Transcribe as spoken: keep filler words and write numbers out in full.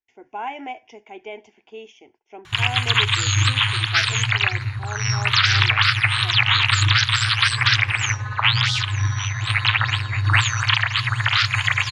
for biometric identification from palm images taken by infrared handheld cameras.